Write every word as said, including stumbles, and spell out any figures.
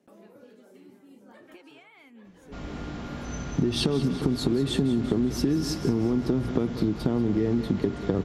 They showed consolation and promises and went off back to the town again to get help.